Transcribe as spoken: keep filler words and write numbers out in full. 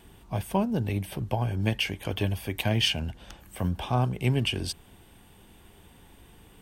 I find the need for biometric identification from palm images